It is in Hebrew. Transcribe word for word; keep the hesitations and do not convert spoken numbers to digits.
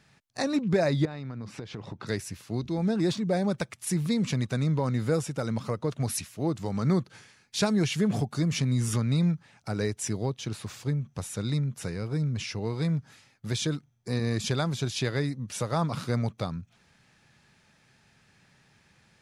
אין לי בעיה עם הנושא של חוקרי ספרות, הוא אומר, יש לי בעיה עם התקציבים שניתנים באוניברסיטה למחלקות כמו ספרות ואומנות, שם יושבים חוקרים שניזונים על היצירות של סופרים, פסלים, ציירים, משוררים, ושל, אה, שלם ושל שירי בשרם אחרי מותם.